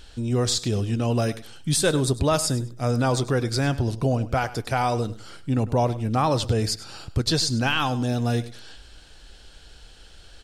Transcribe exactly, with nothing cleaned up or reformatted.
your skill, you know, like you said, it was a blessing, uh, and that was a great example of going back to Cal and, you know, broaden your knowledge base. But just now, man, like